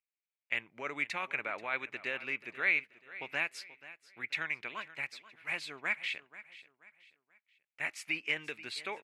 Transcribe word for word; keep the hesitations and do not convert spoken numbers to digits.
And what are we talking about? Why would the dead leave the grave? Well, that's returning to life. That's resurrection. That's the end of the story.